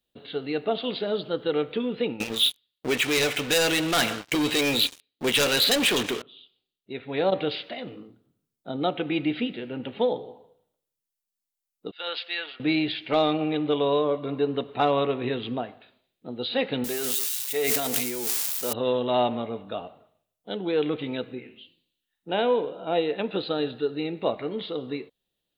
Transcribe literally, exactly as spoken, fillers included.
So the Apostle says that there are two things which we have to bear in mind, two things which are essential to us if we are to stand and not to be defeated and to fall. The first is, be strong in the Lord and in the power of his might. And the second is, take unto you the whole armor of God. And we are looking at these. Now, I emphasized the importance of the